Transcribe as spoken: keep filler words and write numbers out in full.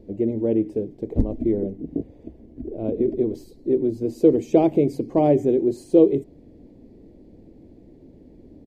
getting ready to, to come up here, and uh, it, it was it was this sort of shocking surprise that it was so. It,